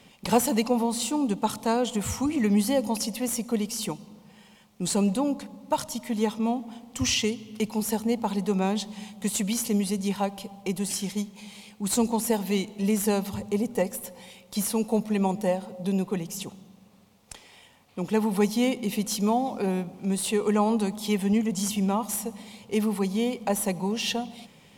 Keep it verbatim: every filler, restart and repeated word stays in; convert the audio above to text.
Grâce à des conventions de partage, de fouilles, le musée a constitué ses collections. Nous sommes donc particulièrement touchés et concernés par les dommages que subissent les musées d'Irak et de Syrie, où sont conservées les œuvres et les textes qui sont complémentaires de nos collections. Donc là, vous voyez effectivement euh, M. Hollande qui est venu le dix-huit mars, et vous voyez à sa gauche